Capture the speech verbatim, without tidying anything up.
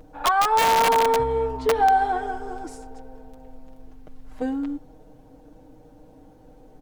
I'm just food.